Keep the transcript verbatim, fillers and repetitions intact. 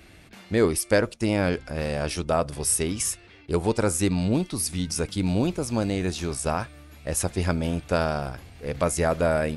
Meu, espero que tenha é, ajudado vocês. Eu vou trazer muitos vídeos aqui, muitas maneiras de usar essa ferramenta é, baseada em